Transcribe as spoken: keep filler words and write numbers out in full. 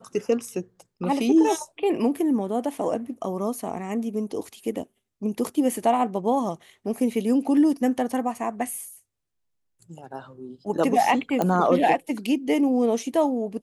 اختي خلصت على فكرة مفيش. ممكن ممكن الموضوع ده في اوقات بيبقى وراثة. انا عندي بنت اختي كده، بنت اختي بس طالعة لباباها، ممكن في اليوم كله تنام تلات اربع ساعات بس، يا لهوي، لا وبتبقى بصي اكتف، انا هقول وبتبقى اكتف لك. جدا ونشيطة